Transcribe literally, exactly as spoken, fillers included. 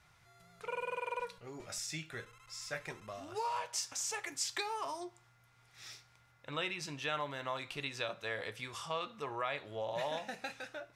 Ooh, a secret second boss. What? A second skull? And ladies and gentlemen, all you kiddies out there, if you hug the right wall,